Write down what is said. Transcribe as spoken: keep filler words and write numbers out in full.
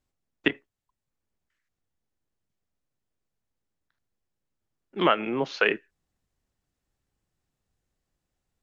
Tipo, mano, não sei.